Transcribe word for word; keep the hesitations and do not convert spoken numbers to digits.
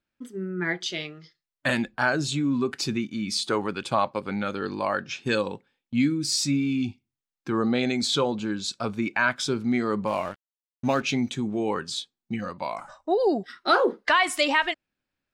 marching. And as you look to the east over the top of another large hill, you see the remaining soldiers of the Axe of Mirabar marching towards Mirabar. Ooh. Oh, guys, they haven't